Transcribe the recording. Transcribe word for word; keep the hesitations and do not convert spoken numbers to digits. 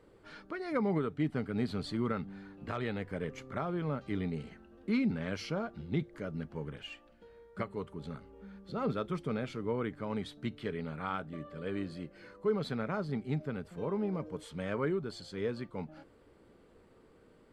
Pa njega mogu da pitam kad nisam siguran da li je neka reč pravilna ili nije. I Neša nikad ne pogreši. Kako otkud znam? Znam zato što Neša govori kao oni spikeri na radiju i televiziji, kojima se na raznim internet forumima podsmevaju da se sa jezikom